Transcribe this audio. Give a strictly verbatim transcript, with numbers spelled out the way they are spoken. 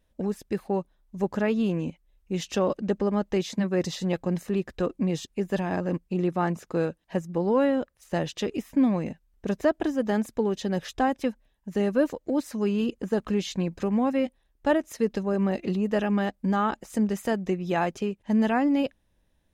успіху в Україні і що дипломатичне вирішення конфлікту між Ізраїлем і ліванською Гезболою все ще існує. Про це президент Сполучених Штатів заявив у своїй заключній промові перед світовими лідерами на сімдесят дев'ятій Генеральній